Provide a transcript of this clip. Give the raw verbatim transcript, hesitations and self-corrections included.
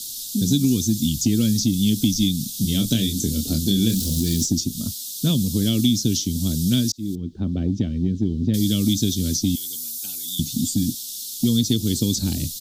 可是如果是以阶段性，因为毕竟你要带领整个团队认同这件事情嘛。那我们回到绿色循环，那其实我坦白讲一件事，我们现在遇到绿色循环，其实有一个蛮大的议题是用一些回收材